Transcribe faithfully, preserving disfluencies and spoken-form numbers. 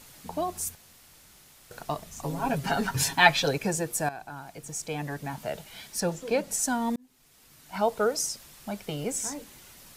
quilts. A, a lot of them, actually, because it's a uh, it's a standard method. So Absolutely. Get some helpers like these. Right.